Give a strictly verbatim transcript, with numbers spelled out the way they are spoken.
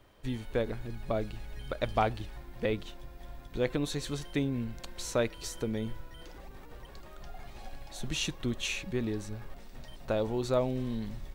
Vive, pega. É bug. É bug. Bag. Apesar que eu não sei se você tem Psychics também. Substitute. Beleza. Tá, eu vou usar um...